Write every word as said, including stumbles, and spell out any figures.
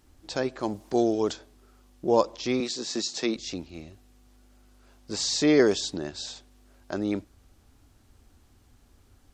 take on board what Jesus is teaching here, the seriousness and the